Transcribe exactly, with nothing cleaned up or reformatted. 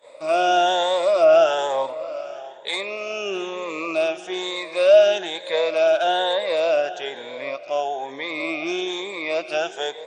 إن في ذلك لآيات لقوم يتفكرون.